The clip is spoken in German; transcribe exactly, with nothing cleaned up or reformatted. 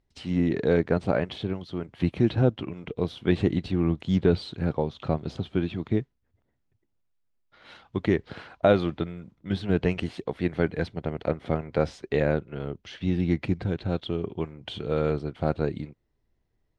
die äh, ganze Einstellung so entwickelt hat und aus welcher Ideologie das herauskam. Ist das für dich okay? Okay, also dann müssen wir, denke ich, auf jeden Fall erstmal damit anfangen, dass er eine schwierige Kindheit hatte und äh, sein Vater ihn